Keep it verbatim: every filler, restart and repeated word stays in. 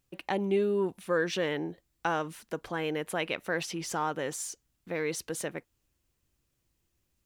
like a new version of the plane. It's like at first he saw this very specific